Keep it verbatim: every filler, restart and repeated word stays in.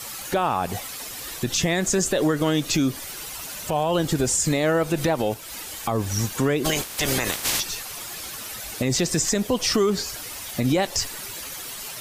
God, the chances that we're going to fall into the snare of the devil are greatly diminished. And it's just a simple truth, and yet